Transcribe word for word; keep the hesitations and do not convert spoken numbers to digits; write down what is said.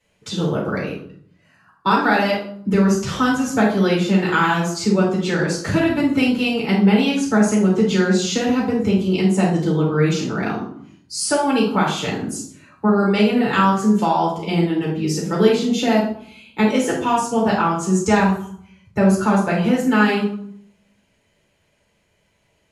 to deliberate. On Reddit, there was tons of speculation as to what the jurors could have been thinking, and many expressing what the jurors should have been thinking inside the deliberation room. So many questions. Were Megan and Alex involved in an abusive relationship? And is it possible that Alex's death that was caused by his knife